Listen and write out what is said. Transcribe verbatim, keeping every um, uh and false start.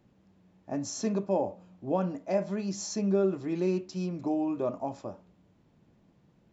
And Singapore won every single relay team gold on offer.